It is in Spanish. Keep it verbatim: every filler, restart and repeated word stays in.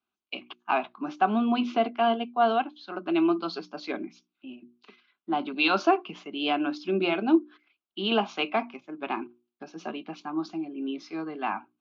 Eh, a ver, como estamos muy cerca del Ecuador, solo tenemos dos estaciones. Eh, la lluviosa, que sería nuestro invierno, y la seca, que es el verano. Entonces ahorita estamos en el inicio de la,